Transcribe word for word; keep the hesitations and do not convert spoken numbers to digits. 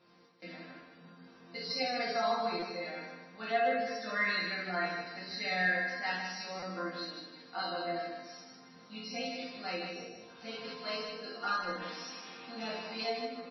The share is always there. Whatever the story of your life, the share accepts your version of events. You take your place, take the places of others who have been